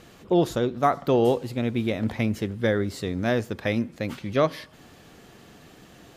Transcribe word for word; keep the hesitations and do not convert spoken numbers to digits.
Also, that door is going to be getting painted very soon. There's the paint. Thank you, Josh.